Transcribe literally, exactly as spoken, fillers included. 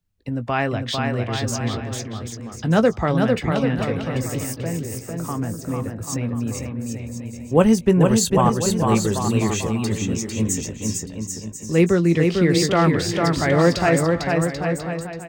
in the by-election later this month. Another parliamentary candidate has suspended comments made at the same meeting. What has been the response of Labour's leadership to these incidents? Labour leader Keir Starmer has prioritised